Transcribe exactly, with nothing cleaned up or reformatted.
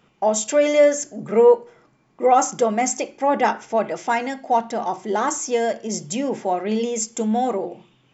Australia's grow gross domestic product for the final quarter of last year is due for release tomorrow